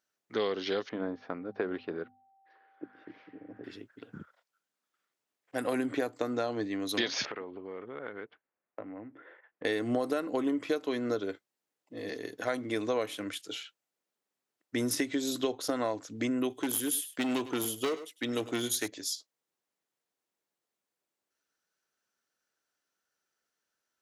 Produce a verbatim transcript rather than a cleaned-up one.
Doğru cevap Yunanistan'da. Tebrik ederim. Teşekkürler. Teşekkürler. Ben olimpiyattan devam edeyim o zaman. bir sıfır oldu bu arada. Evet. Tamam. Ee, modern olimpiyat oyunları e, hangi yılda başlamıştır? bin sekiz yüz doksan altı, bin dokuz yüz, bin dokuz yüz dört, bin dokuz yüz sekiz.